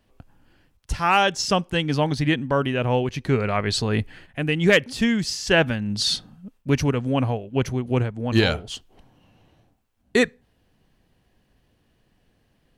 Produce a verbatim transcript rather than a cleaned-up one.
tied something as long as he didn't birdie that hole, which he could, obviously. And then you had two sevens, which would have won hole, which would, would have won yeah. holes. It